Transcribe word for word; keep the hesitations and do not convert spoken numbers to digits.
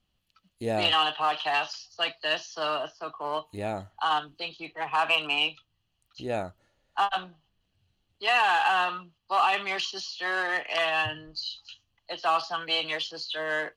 yeah. being on a podcast like this. So it's so cool. Yeah. Um, thank you for having me. Yeah. Um, yeah. Um, well, I'm your sister, and it's awesome being your sister.